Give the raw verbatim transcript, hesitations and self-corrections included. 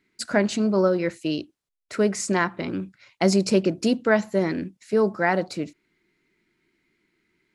crunching below your feet, twigs snapping. As you take a deep breath in, feel gratitude.